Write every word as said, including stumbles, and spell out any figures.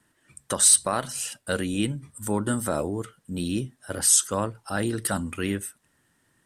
Dosbarth yr un fod yn fawr ni yr ysgol ail ganrif.